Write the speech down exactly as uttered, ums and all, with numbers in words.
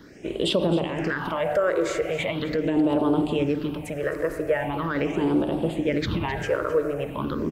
sok ember átlát rajta, és, és egyre több ember van, aki egyébként a civilekre figyel, meg a hajléktalan emberekre figyel, és kíváncsi arra, hogy mi mit gondolunk.